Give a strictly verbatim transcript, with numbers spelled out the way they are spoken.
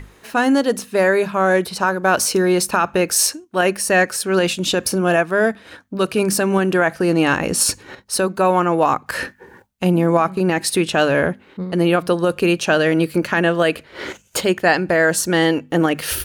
I find that it's very hard to talk about serious topics like sex, relationships, and whatever, looking someone directly in the eyes. So go on a walk and you're walking next to each other, mm-hmm. and then you don't have to look at each other, and you can kind of like take that embarrassment and like f-